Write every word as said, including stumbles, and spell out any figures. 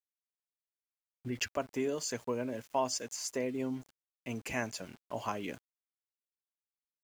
Dicho partido se juega en el Fawcett Stadium en Canton, Ohio.